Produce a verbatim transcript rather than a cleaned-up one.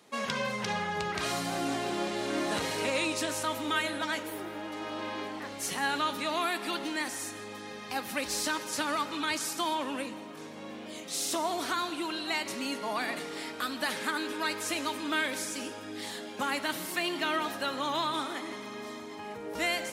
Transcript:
The pages of my life tell of your goodness. Every chapter of my story show how you led me, Lord. I'm the handwriting of mercy by the finger of the Lord. This